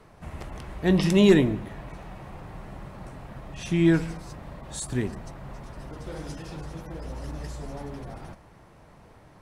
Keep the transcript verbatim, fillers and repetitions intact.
engineering shear strain.